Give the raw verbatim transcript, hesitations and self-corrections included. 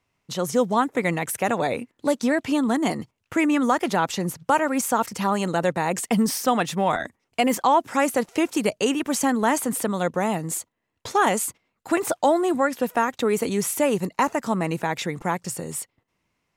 you'll want for your next getaway, like European linen, premium luggage options, buttery soft Italian leather bags, and so much more. And is all priced at fifty to eighty percent less than similar brands. Plus, Quince only works with factories that use safe and ethical manufacturing practices.